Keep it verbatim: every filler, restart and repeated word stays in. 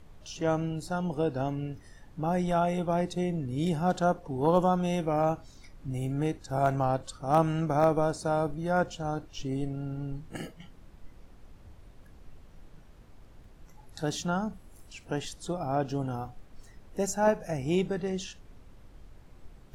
Shyam samhridam mayaivaite nihata purvameva nimittan matram bhavasavyachachin. Krishna spricht zu Arjuna: Deshalb erhebe dich